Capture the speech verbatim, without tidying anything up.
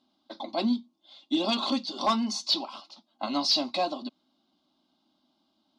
la compagnie, il recrute Ron Stewart, un ancien cadre de